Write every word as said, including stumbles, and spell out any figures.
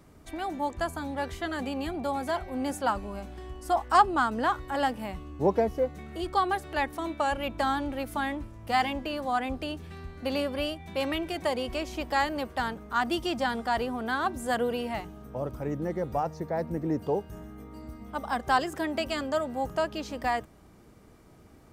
में उपभोक्ता संरक्षण अधिनियम दो हज़ार उन्नीस लागू है। सो अब मामला अलग है। वो कैसे? ई कॉमर्स प्लेटफॉर्म पर return, refund, guarantee, warranty, delivery, payment के तरीके, शिकायत निपटान आदि की जानकारी होना अब जरूरी है। और खरीदने के बाद शिकायत निकली तो अब अड़तालीस घंटे के अंदर उपभोक्ता की शिकायत